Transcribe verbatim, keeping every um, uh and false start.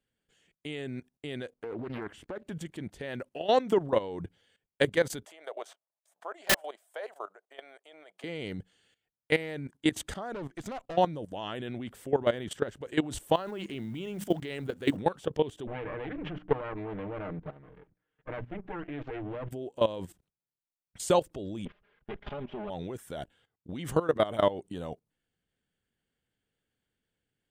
in in uh, when you're expected to contend on the road against a team that was pretty heavily favored in in the game. And it's kind of, it's not on the line in week four by any stretch, but it was finally a meaningful game that they weren't supposed to win. And they didn't just go out and win, they went out and dominated. And I think there is a level of self-belief that comes along with that. We've heard about how, you know,